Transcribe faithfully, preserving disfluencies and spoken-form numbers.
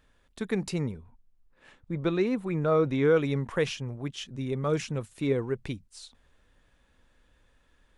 To continue, we believe we know the early impression which the emotion of fear repeats.